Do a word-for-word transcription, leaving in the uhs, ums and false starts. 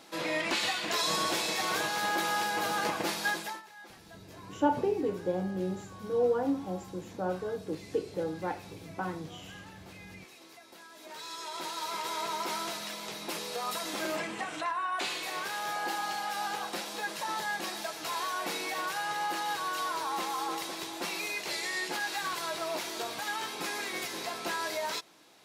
Shopping with them means no one has to struggle to pick the right bunch.